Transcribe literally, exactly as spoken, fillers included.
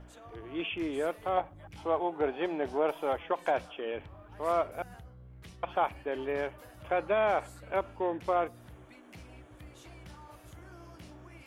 يشي يرتا وأوجر زمن جورسا شقات شير وصحت اللير خدا أبكم بارك